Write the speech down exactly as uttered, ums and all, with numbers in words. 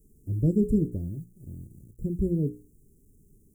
안 받을 테니까 어, 캠페인을